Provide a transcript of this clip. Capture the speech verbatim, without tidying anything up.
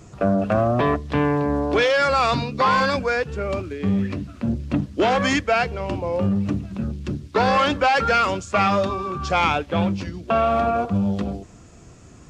Well, I'm gonna wait till late. Won't be back no more. Going back down south, child, don't you wanna go?